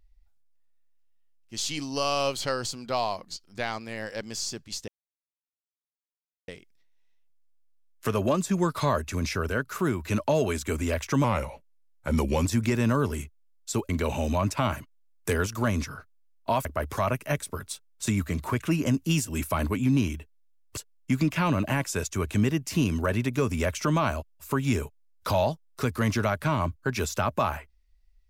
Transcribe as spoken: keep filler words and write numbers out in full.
Because she loves her some dogs down there at Mississippi State. For the ones who work hard to ensure their crew can always go the extra mile, and the ones who get in early so and go home on time, there's Grainger, offered by product experts so you can quickly and easily find what you need. You can count on access to a committed team ready to go the extra mile for you. Call, click Grainger dot com, or just stop by.